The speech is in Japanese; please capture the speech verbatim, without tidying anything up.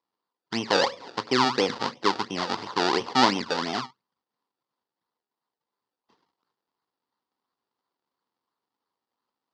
なんか、酒みたいに買ってるときになんかそう、おつまみみたいな。